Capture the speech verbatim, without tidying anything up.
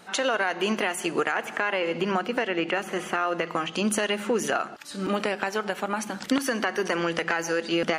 celora dintre asigurați care, din motive religioase sau de conștiință, refuză. Sunt multe cazuri de forma asta? Nu sunt atât de multe cazuri de